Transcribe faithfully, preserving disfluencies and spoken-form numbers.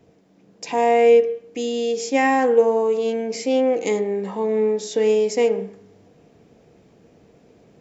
Cai Bixia Low Ing Sing and Hon Sui Sen